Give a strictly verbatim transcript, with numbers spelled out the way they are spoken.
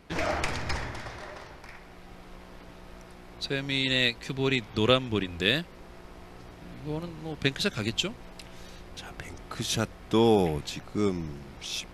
서현민의 큐볼이 노란볼인데 이거는 뭐 뱅크샷 가겠죠? 자, 뱅크샷도 지금